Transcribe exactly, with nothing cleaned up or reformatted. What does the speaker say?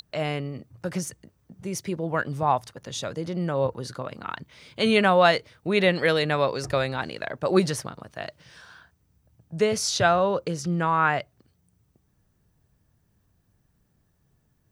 and because these people weren't involved with the show. They didn't know what was going on. And you know what? We didn't really know what was going on either, but we just went with it. This show is not